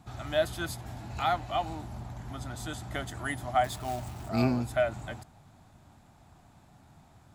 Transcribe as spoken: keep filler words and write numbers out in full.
I mean, that's just, I, I was an assistant coach at Reidsville High School. Mm. I was, had a